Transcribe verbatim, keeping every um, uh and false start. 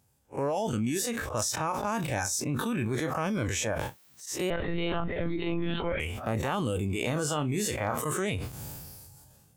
where all the music plus top podcasts included with your Prime membership. Stay up to date on everything newsworthy by downloading the Amazon Music app for free.